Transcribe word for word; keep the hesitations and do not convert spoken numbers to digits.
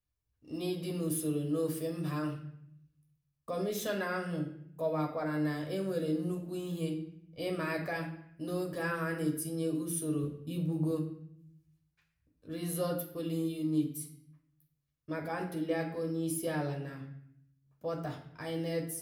n'ịdị n'usoro n'ofe mba ahụ. Kọmishọna ahụ kọwakwara na e nwere nnukwu ihe ịma aka n'oge ahụ a na-etinye usoro ibugo Result Polling Unit maka ntụliaka onyeisiala na pọta I N E C